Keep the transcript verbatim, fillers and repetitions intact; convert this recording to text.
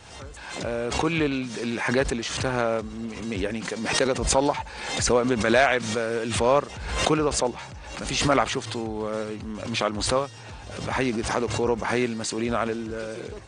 كل الحاجات اللي شفتها يعني محتاجه تتصلح، سواء من الملاعب، الفار، كل ده اتصلح. مفيش ملعب شفته مش على المستوى. بحيي اتحاد الكوره وبحيي المسؤولين على